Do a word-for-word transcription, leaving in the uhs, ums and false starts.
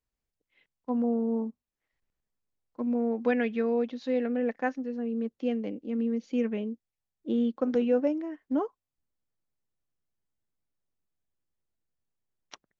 Como, como, bueno, yo, yo soy el hombre de la casa, entonces a mí me atienden y a mí me sirven. Y cuando yo venga, ¿no?